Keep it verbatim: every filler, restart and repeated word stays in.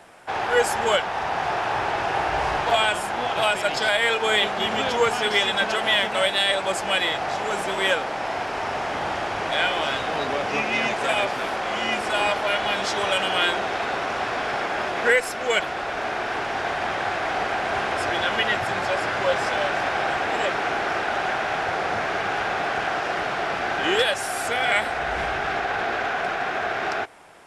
Chris Wood. Pass, pass a try elbow in. Give me Josie Whale in a Jamaica when I elbow somebody. Josie Whale. Yeah, man. Ease off. Ease off my man's shoulder, no, man. Chris Wood. It's been a minute since I scored, sir. Yes, sir.